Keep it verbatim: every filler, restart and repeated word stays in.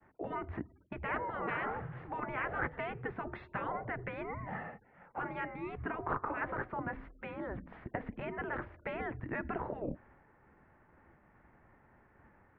Und in dem Moment, wo ich einfach dort so gestanden bin, habe ich einen Eindruck gehabt, einfach so ein Bild, ein innerliches Bild bekommen.